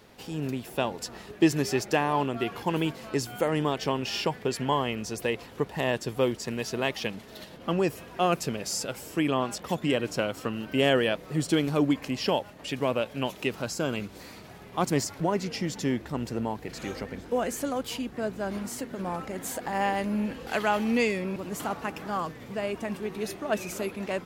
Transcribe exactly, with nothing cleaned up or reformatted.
Keenly felt. Business is down and the economy is very much on shoppers' minds as they prepare to vote in this election. I'm with Artemis, a freelance copy editor from the area, who's doing her weekly shop. She'd rather not give her surname. Artemis, why did you choose to come to the market to do your shopping? Well, it's a lot cheaper than supermarkets, and around noon, when they start packing up, they tend to reduce prices, so you can get